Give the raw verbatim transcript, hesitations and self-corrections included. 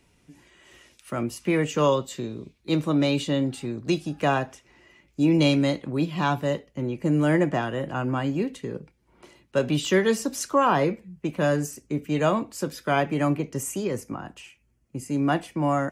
From spiritual to inflammation to leaky gut, you name it, we have it, and you can learn about it on my YouTube. But be sure to subscribe, because if you don't subscribe, you don't get to see as much. You see much more